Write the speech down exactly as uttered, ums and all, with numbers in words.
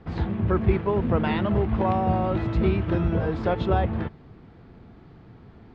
for people from animal claws, teeth, and uh, such like.